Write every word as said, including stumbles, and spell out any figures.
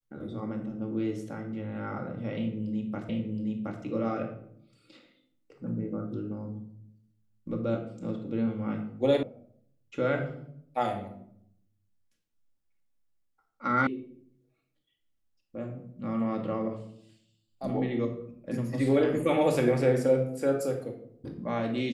non so, aumentando questa in generale, cioè in, in, par- in- in particolare, che non mi ricordo il nome. Vabbè, non lo scopriremo mai. Volevo Cioè, time. anche... no, no, la trova. Ah, Non mi boh. ricordo. E non Ti posso dico quella più famosa, vediamo se, se, se la azzecco. Vai, di